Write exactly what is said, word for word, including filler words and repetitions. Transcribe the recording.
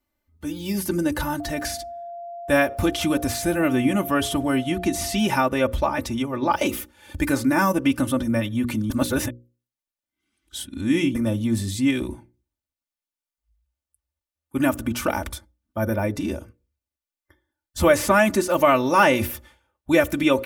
but use them in the context that puts you at the center of the universe so where you can see how they apply to your life, because now they become something that you can use. Much of the thing that uses you. We don't have to be trapped by that idea. So as scientists of our life, we have to be okay